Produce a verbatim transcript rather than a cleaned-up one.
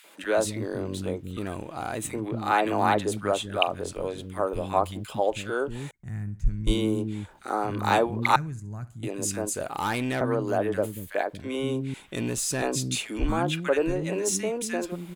dressing rooms, like, you know, I think, I know I just brushed it off as always part of the hockey culture. And to me, um, I, I was lucky in the sense that I never let it affect me in the sense too much, but in the, in the same sense,